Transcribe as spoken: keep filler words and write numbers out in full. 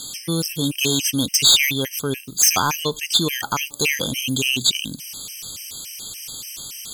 good engagement to share your fruits. So I hope that you are out there engaging.